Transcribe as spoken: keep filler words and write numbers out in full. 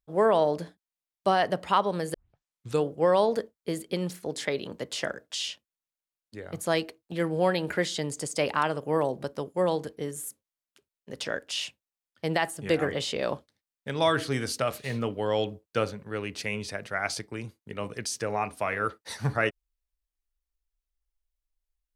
world, but the problem is that the world is infiltrating the church. Yeah. It's like you're warning Christians to stay out of the world, but the world is the church. And that's the yeah. bigger issue. And largely the stuff in the world doesn't really change that drastically. You know, it's still on fire, right?